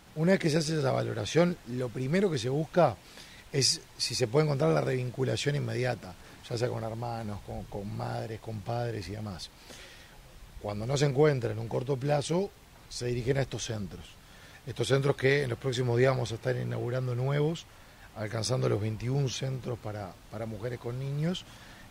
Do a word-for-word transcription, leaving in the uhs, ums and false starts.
Una vez que se hace esa valoración, lo primero que se busca es si se puede encontrar la revinculación inmediata, ya sea con hermanos, con, con madres, con padres y demás. Cuando no se encuentra en un corto plazo, se dirigen a estos centros. Estos centros que en los próximos días vamos a estar inaugurando nuevos, alcanzando los veintiún centros para, para mujeres con niños,